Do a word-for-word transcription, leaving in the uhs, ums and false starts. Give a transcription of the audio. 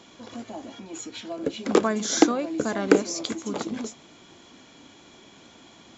большой королевский пудель